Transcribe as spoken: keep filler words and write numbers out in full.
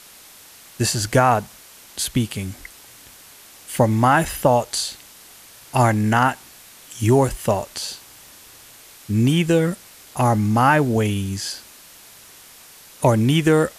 This is God speaking. For my thoughts are not your thoughts, neither are my ways, or neither